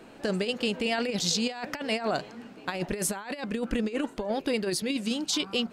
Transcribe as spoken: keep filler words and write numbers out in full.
Também quem tem alergia à canela. A empresária abriu o primeiro ponto em dois mil e vinte em